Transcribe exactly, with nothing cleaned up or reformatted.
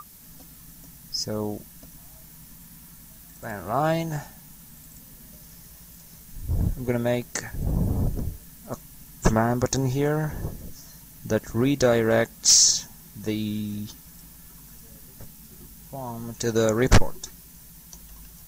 So line line. I'm gonna make a command button here that redirects the form to the report.